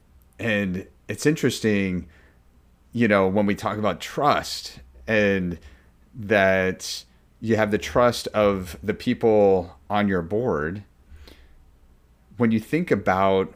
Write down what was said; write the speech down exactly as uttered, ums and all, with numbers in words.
And it's interesting, you know, when we talk about trust, and that you have the trust of the people on your board. When you think about